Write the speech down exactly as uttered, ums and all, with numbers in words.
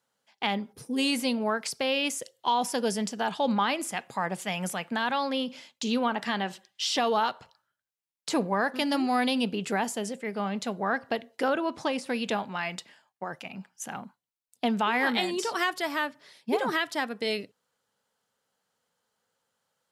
And pleasing workspace also goes into that whole mindset part of things. Like, not only do you want to kind of show up to work mm-hmm. in the morning and be dressed as if you're going to work, but go to a place where you don't mind working. So environment. Yeah, and you don't have to have, yeah. you don't have to have a big